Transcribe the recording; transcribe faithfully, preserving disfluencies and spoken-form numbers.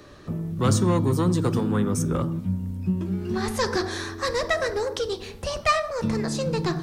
場所はご存知かと思いますが。まさかあなたがのんきにティータイムを楽しんでた